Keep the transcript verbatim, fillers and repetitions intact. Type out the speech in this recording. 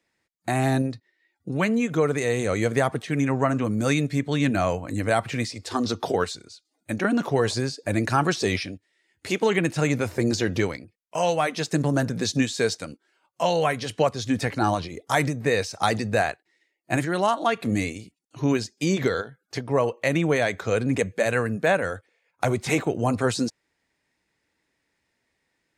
And when you go to the A A O, you have the opportunity to run into a million people you know, and you have the opportunity to see tons of courses. And during the courses and in conversation, people are going to tell you the things they're doing. Oh, I just implemented this new system. Oh, I just bought this new technology. I did this. I did that. And if you're a lot like me, who is eager to grow any way I could and get better and better, I would take what one person